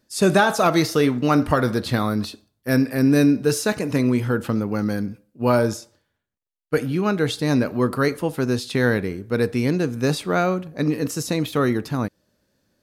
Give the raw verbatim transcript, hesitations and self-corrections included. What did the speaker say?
So that's obviously one part of the challenge. And and then the second thing we heard from the women was, but you understand that we're grateful for this charity, but at the end of this road, and it's the same story you're telling,